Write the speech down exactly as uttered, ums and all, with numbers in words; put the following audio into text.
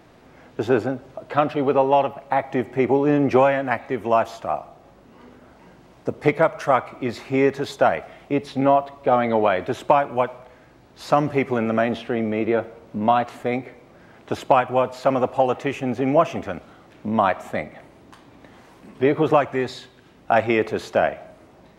This is a country with a lot of active people who enjoy an active lifestyle. The pickup truck is here to stay. It's not going away, despite what some people in the mainstream media might think, despite what some of the politicians in Washington might think. Vehicles like this are here to stay.